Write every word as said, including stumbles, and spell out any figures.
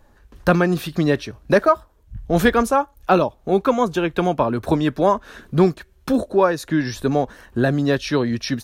ta magnifique miniature. D'accord ? On fait comme ça ? Alors, on commence directement par le premier point. Donc, pourquoi est-ce que justement la miniature YouTube